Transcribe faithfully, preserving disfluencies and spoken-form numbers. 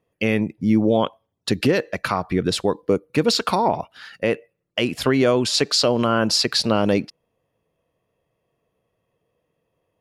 and you want to get a copy of this workbook, give us a call at eight three zero, six zero nine, six nine eight